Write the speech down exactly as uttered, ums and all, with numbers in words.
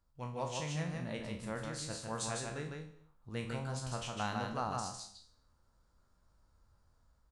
When watching him in eighteen thirty said foresightedly, Lincoln has touched land at last.